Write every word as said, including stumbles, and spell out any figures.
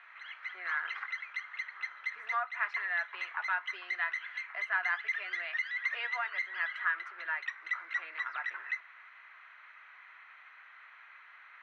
You know, he's more passionate about being, about being like a South African where everyone doesn't have time to be like complaining about things.